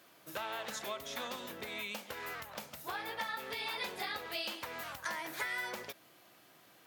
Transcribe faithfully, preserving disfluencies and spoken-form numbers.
That is what you'll be. What about Finn and Dumpy? I'm happy.